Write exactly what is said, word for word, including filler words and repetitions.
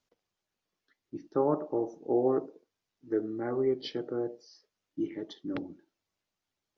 He thought of all the myriad shepherds he had known.